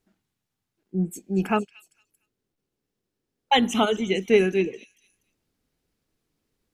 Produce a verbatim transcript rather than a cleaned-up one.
你你看漫长的季节，对的对的，